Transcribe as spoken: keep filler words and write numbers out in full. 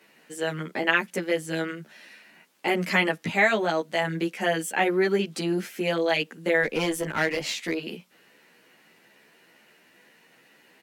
and activism and kind of paralleled them, because I really do feel like there is an artistry